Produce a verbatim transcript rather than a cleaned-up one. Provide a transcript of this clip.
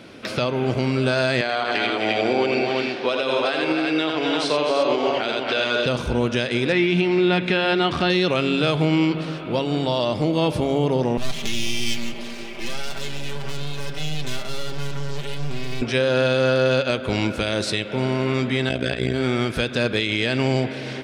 أكثرهم لا يعقلون ولو أنهم صبروا حتى تخرج إليهم لكان خيرا لهم والله غفور رحيم. يا أيها الذين آمنوا إن جاءكم فاسق بنبأ فتبينوا